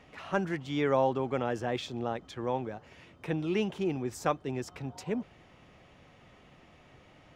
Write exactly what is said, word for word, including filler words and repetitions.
hundred-year-old organisation like Taronga can link in with something as contemporary